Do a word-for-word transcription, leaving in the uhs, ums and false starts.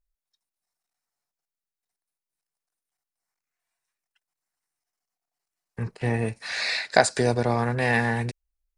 Ok. Caspita però, non è